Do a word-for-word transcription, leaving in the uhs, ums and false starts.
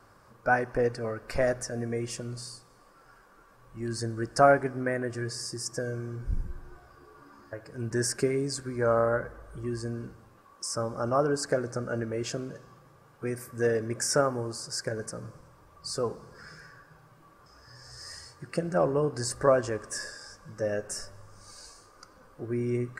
biped or cat animations using retarget manager system. Like in this case, we are using some another skeleton animation with the Mixamo skeleton. So you can download this project that we